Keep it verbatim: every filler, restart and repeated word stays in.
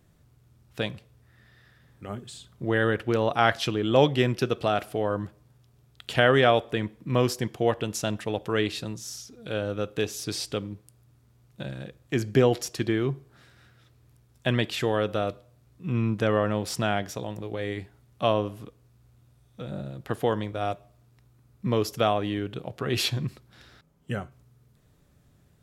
thing. Nice. Where it will actually log into the platform, carry out the most important central operations uh, that this system uh, is built to do, and make sure that mm, there are no snags along the way of uh, performing that most valued operation. Yeah.